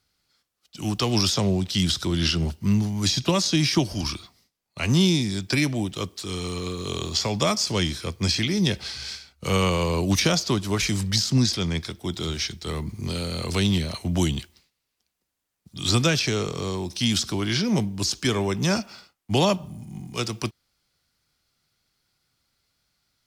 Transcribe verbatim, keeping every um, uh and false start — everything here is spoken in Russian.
у того же самого киевского режима, ситуация еще хуже. Они требуют от э, солдат своих, от населения э, участвовать вообще в бессмысленной какой-то, значит, э, войне, в бойне. Задача э, киевского режима с первого дня была это